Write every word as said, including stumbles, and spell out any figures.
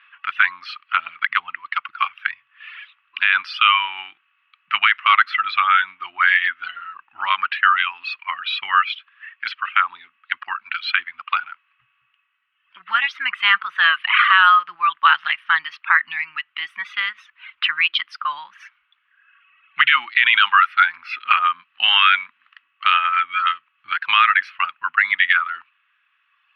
the things uh, that go into a cup of coffee. And so the way products are designed, the way their raw materials are sourced is profoundly important to saving the planet. What are some examples of how the World Wildlife Fund is partnering with businesses to reach its goals? We do any number of things. Um, on uh, the, the commodities front, we're bringing together